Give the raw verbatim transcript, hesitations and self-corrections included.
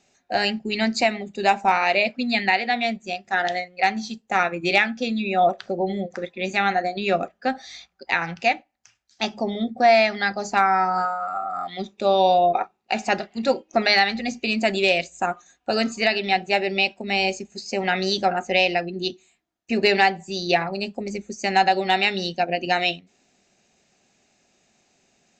eh, in cui non c'è molto da fare, quindi andare da mia zia in Canada, in grandi città, vedere anche New York comunque, perché noi siamo andati a New York anche, è comunque una cosa molto... è stata appunto completamente un'esperienza diversa. Poi considera che mia zia per me è come se fosse un'amica, una sorella, quindi più che una zia, quindi è come se fossi andata con una mia amica praticamente.